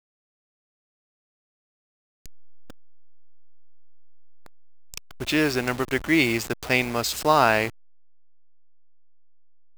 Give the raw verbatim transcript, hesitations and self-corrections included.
which is the number of degrees the plane must fly